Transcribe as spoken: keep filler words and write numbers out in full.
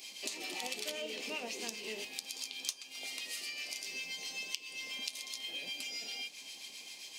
Esto va bastante.